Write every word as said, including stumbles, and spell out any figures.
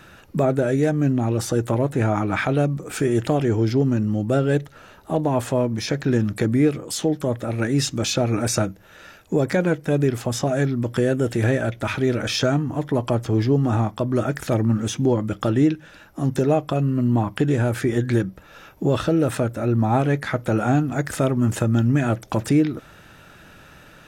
بعد أيام على سيطرتها على حلب في إطار هجوم مباغت أضعف بشكل كبير سلطة الرئيس بشار الأسد. وكانت هذه الفصائل بقيادة هيئة تحرير الشام أطلقت هجومها قبل أكثر من أسبوع بقليل انطلاقا من معقلها في إدلب، وخلفت المعارك حتى الآن أكثر من ثمانمائة قتيل